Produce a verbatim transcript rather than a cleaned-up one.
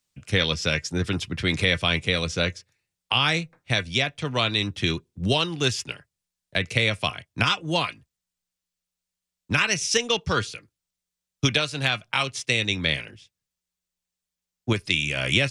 K L S X, the difference between K F I and K L S X. I have yet to run into one listener at K F I, not one, not a single person who doesn't have outstanding manners with the, uh, yes,